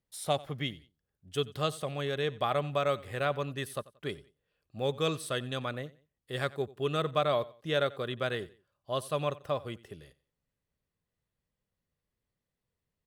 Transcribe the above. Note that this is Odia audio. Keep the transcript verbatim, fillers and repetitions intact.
ସଫବୀ, ଯୁଦ୍ଧ ସମୟରେ ବାରମ୍ବାର ଘେରାବନ୍ଦୀ ସତ୍ତ୍ୱେ, ମୋଗଲ ସୈନ୍ୟମାନେ ଏହାକୁ ପୁନର୍ବାର ଅକ୍ତିଆର କରିବାରେ ଅସମର୍ଥ ହୋଇଥିଲେ ।